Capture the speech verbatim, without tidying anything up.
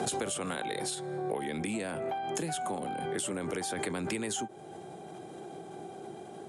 personales. Hoy en día, Trescon es una empresa que mantiene su